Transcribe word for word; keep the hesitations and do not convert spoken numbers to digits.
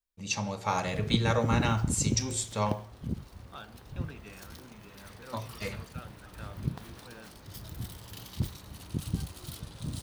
diciamo fare? Villa Romanazzi, giusto? Ah, è un'idea, è un'idea, però okay. Ci sono tante case,